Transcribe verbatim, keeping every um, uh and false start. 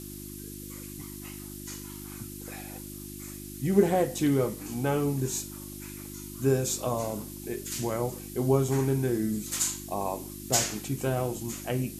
you would have had to have known this. This um, it, well, it was on the news um, back in two thousand eight